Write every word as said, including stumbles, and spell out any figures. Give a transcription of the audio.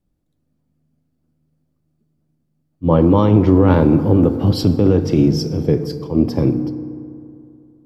My mind ran on the possibilities of its content.